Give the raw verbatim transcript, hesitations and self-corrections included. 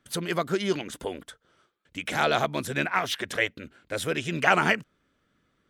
zum Evakuierungspunkt. Die Kerle haben uns in den Arsch getreten. Das würde ich Ihnen gerne heim...